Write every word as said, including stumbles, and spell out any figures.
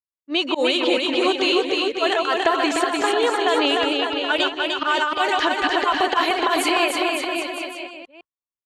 मी गोळी घेतली होती, पण आता दिसत नाहीये मला नीट आणि हात पण थरथर कापत आहेत माझे.